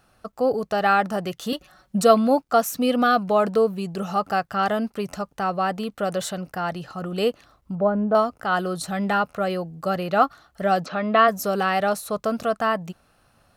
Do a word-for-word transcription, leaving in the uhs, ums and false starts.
को उत्तरार्धदेखि जम्मू कश्मीरमा बढ्दो विद्रोहका कारण पृथकतावादी प्रदर्शनकारीहरूले बन्द, कालो झन्डा प्रयोग गरेर र झन्डा जलाएर स्वतन्त्रता दिवस